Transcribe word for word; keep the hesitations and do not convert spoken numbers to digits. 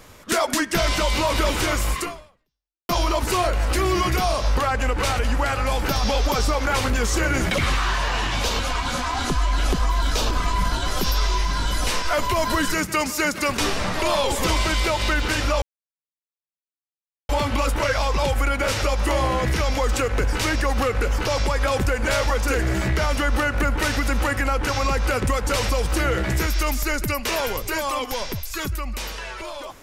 Yeah, we can't blow your system. Know what I'm saying? You know, bragging about it, you had it all down. But what's up now when your shit is? And fuck resistem system. Blow, stupid, stupid, beat low. One blood spray all over the nest of drums. Some worshiping, finger ripping, fuck white oath and heretic. Boundary ripping, frequency freaking out, doing like that. Drug tells those tears. System, system, blower, blower, system, blower.